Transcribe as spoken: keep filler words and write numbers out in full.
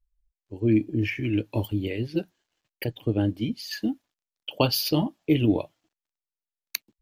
Rue Jules Oriez, quatre-vingt-dix, trois cents Éloie